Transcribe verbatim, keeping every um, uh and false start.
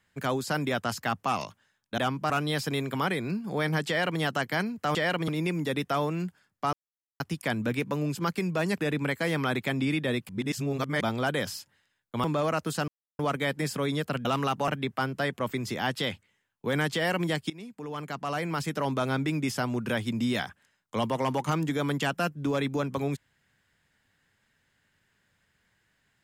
kausan di atas kapal. Dalam paparannya Senin kemarin, U N H C R menyatakan tahun C R ini menjadi tahun paling mematikan bagi pengungsi. Semakin banyak dari mereka yang melarikan diri dari Bidis mengungkap Bangladesh. Kemarin membawa ratusan warga etnis Rohingya terdalam lapor di pantai Provinsi Aceh. U N H C R meyakini puluhan kapal lain masih terombang-ambing di Samudra Hindia. Kelompok-kelompok H A M juga mencatat dua ribuan pengungsi